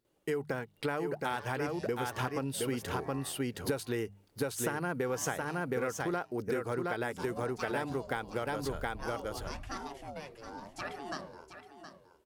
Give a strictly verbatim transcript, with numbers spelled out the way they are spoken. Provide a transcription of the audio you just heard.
एउटा क्लाउड आधारित व्यवस्थापन व्यवस्थापन सुइट हो जसले जसले साना व्यवसाय साना र ठुला उद्योगहरूका लागि उद्योगहरूका राम्रो काम राम्रो काम गर्दछ।